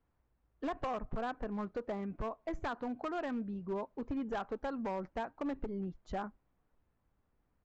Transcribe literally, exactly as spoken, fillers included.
La porpora, per molto tempo, è stato un colore ambiguo utilizzato talvolta come pelliccia.